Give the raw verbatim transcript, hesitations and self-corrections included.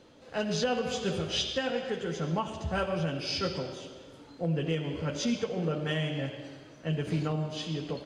En zelfs te versterken tussen machthebbers en sukkels om de democratie te ondermijnen en de financiën tot